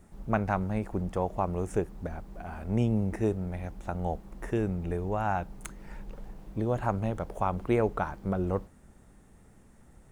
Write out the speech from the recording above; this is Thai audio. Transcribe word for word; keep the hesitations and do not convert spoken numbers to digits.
มันทำให้คุณโจ๊กความรู้สึกแบบนิ่งขึ้นไหมครับสงบขึ้นหรือว่าหรือว่าทำให้แบบความเกรี้ยวกราดมันลด